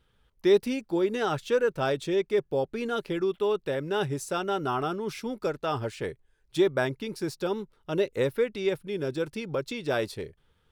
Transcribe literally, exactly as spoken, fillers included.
તેથી, કોઈને આશ્ચર્ય થાય છે કે પોપીના ખેડૂતો તેમના હિસ્સાના નાણાંનું શું કરતાં હશે, જે બેંકિંગ સિસ્ટમ અને એફએટીએફની નજરથી બચી જાય છે.